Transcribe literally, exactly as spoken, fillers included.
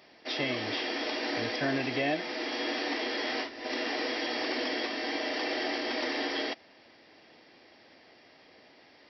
change. I'm going to turn it again.